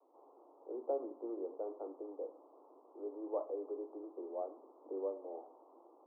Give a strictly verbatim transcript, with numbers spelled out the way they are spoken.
Every time we think we have done something that really what everybody thinks they want, they want more.